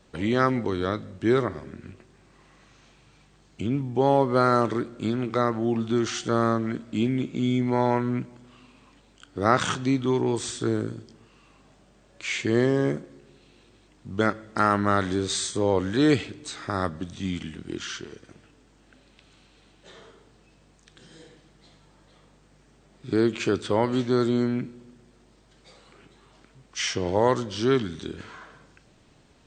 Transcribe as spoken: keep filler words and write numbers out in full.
هیم باید برم. این باور، این قبول داشتن، این ایمان وقتی درسته که به عمل صالح تبدیل بشه. یک کتابی داریم چهار جلده،